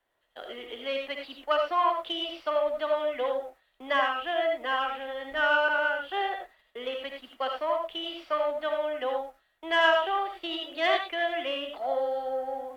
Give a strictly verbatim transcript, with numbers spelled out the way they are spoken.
Les petits poissons qui sont dans l'eau nagent, nagent, nagent. Les petits poissons qui sont dans l'eau nagent aussi bien que les gros.